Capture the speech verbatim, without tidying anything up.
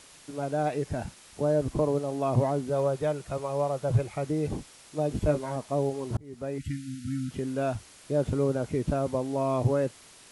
الملائكة ويذكرون الله عز وجل كما ورد في الحديث: ما اجتمع قوم في بيت من بيوت الله يتلون كتاب الله